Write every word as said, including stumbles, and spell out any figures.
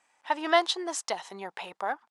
Have you mentioned this death in your paper?